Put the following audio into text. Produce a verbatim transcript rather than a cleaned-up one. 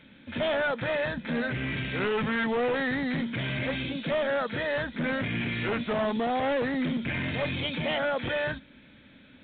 care of business every way. Taking care of business, it's all mine. Taking care of business.